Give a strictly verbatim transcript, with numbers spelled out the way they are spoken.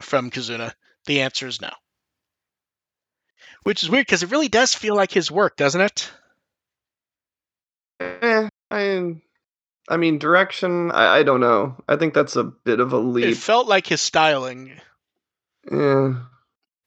from Kizuna? The answer is no. Which is weird, because it really does feel like his work, doesn't it? Eh, I, I mean, direction, I, I don't know. I think that's a bit of a leap. It felt like his styling. Yeah.